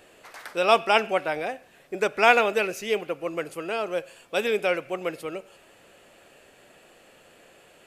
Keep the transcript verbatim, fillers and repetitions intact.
இதெல்லாம் பிளான் போட்டாங்க. இந்த பிளானை வந்து எனக்கு சிஎம் கிட்ட ஃபோன் பண்ணி சொன்னேன், அவர் வஜ்ரங்கத்தாவோட ஃபோன் பண்ணி சொன்னோம்.